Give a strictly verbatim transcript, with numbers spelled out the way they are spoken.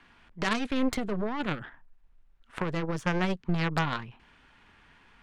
Dive into the water, for there was a lake nearby.